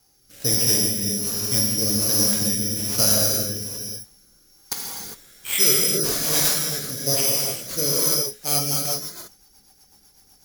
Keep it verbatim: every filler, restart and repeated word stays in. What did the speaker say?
thinking is influencing Canadian society. Sure, sure. Excellent question. So, um,